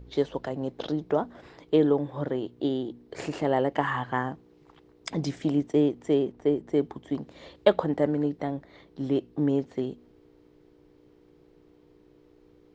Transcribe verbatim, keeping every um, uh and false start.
Jesu ka ngetritwa e leng hore e hlihlela le ka hara difili tse tse tse tse butsweng e contaminating le metse